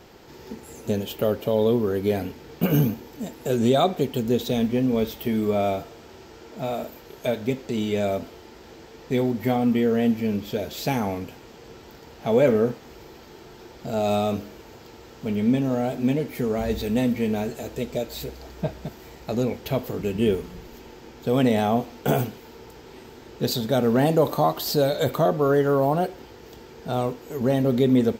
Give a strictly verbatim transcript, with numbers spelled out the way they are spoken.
then it starts all over again. The object of this engine was to uh, uh, uh, get the uh, the old John Deere engine's uh, sound. However, uh, when you miniaturize an engine, I, I think that's a little tougher to do. So anyhow, this has got a Randall Cox uh, a carburetor on it. Uh, Randall gave me the